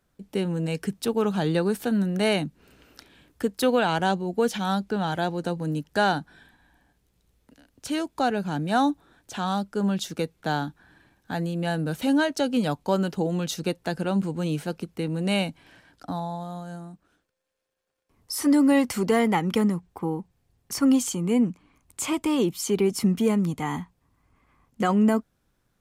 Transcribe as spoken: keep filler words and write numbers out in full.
때문에 그쪽으로 가려고 했었는데 그쪽을 알아보고 장학금 알아보다 보니까 체육과를 가며 장학금을 주겠다. 아니면 뭐 생활적인 여건을 도움을 주겠다. 그런 부분이 있었기 때문에 어... 수능을 두 달 남겨놓고 송희 씨는 체대 입시를 준비합니다. 넉넉